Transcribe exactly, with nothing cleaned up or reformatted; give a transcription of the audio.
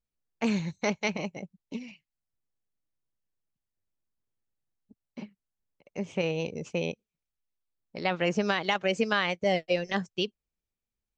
Sí, sí. La próxima, la próxima vez te doy unos tips